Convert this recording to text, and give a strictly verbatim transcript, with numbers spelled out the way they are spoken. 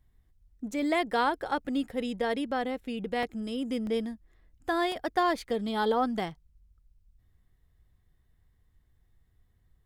जेल्लै गाह्क अपनी खरीदारी बारै फीडबैक नेईं दिंदे न तां एह् हताश करने आह्‌ला होंदा ऐ।